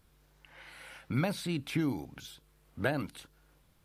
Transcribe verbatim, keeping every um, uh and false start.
Messy tubes, bent,